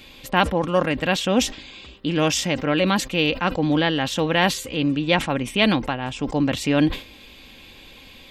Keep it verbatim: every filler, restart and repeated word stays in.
Está por los retrasos y los eh, problemas que acumulan las obras en Villa Fabriciano para su conversión